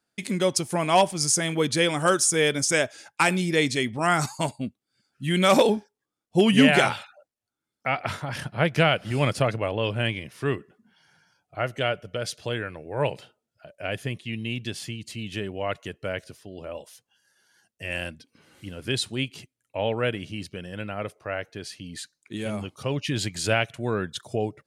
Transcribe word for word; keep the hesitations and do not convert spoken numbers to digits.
He can go to front office the same way Jalen Hurts said and said, I need A J Brown. You know? Who you yeah. got? I, I got, you want to talk about low-hanging fruit. I've got the best player in the world. I, I think you need to see T J Watt get back to full health. And, you know, this week already he's been in and out of practice. He's, yeah. in the coach's exact words, quote,